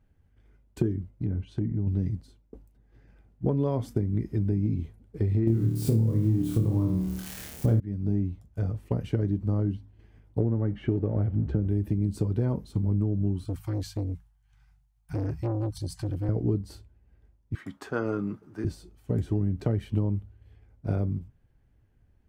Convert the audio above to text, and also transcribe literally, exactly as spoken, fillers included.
to, you know, suit your needs. One last thing in the uh, here, it's something I use when I'm maybe in the uh, flat shaded mode. I want to make sure that I haven't turned anything inside out, so my normals are facing uh, inwards instead of outwards. If you turn this face orientation on, um,